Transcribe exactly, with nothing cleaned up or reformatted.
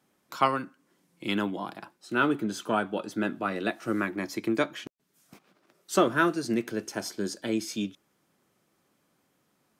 current in a wire. So now we can describe what is meant by electromagnetic induction. So how does Nikola Tesla's A C